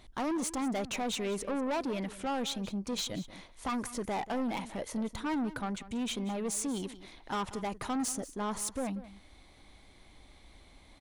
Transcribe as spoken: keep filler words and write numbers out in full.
I understand their treasury is already in a flourishing condition, thanks to their own efforts and a timely contribution they received after their concert last spring.